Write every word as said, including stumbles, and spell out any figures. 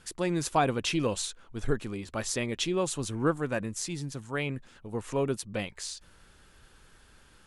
explained his fight of Achelos with Hercules by saying Achelos was a river that in seasons of rain overflowed its banks.